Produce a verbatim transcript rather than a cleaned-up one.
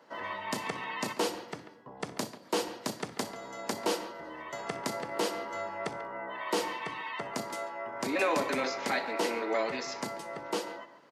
You know what the most frightening thing in the world is?